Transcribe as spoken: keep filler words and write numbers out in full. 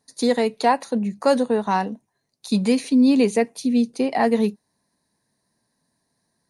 tiret quatre du code rural, qui définit les activités agricoles.